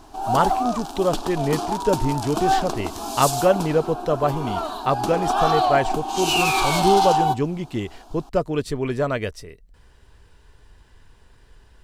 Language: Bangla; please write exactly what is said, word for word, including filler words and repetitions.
মার্কিন যুক্তরাষ্ট্রের নেতৃত্বাধীন জোটের সাথে আফগান নিরাপত্তা বাহিনী আফগানিস্তানে প্রায় সত্তর জন সন্দেহভাজন জঙ্গিকে হত্যা করেছে বলে জানা গেছে।